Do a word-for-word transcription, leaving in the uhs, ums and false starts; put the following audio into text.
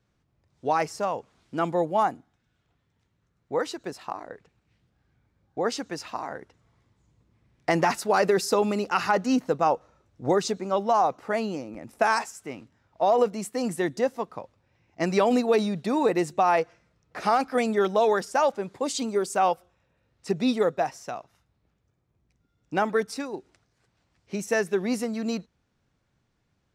Why so? Number one, worship is hard. Worship is hard. And that's why there's so many ahadith about worshiping Allah, praying and fasting. All of these things, they're difficult. And the only way you do it is by conquering your lower self and pushing yourself to be your best self. Number two, he says the reason you need